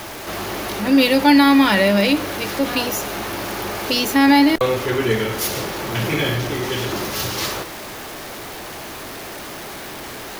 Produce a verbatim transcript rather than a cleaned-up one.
मेरे का नाम आ रहा है भाई, एक तो पीस पीसा मैंने।